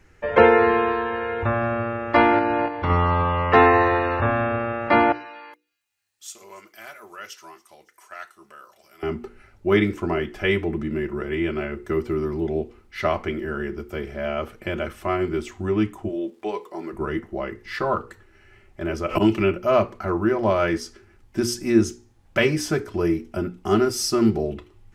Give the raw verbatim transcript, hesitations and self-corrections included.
So I'm at a restaurant called Cracker Barrel, and I'm waiting for my table to be made ready, and I go through their little shopping area that they have, and I find this really cool book on the great white shark. And as I open it up, I realize this is basically an unassembled